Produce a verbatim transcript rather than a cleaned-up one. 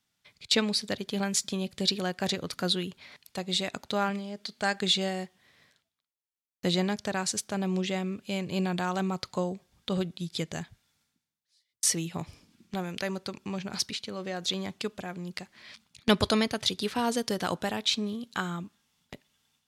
k čemu se tady tihle někteří lékaři odkazují. Takže aktuálně je to tak, že ta žena, která se stane mužem, je i nadále matkou toho dítěte svýho. Nevím, tady to možná spíš chtělo vyjádřit nějakého právníka. No potom je ta třetí fáze, to je ta operační a